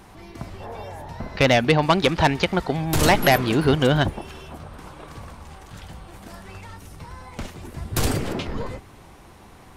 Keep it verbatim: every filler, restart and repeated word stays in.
Cây này biết không bắn giảm thanh chắc nó cũng lát đam dữ hưởng nữa ha.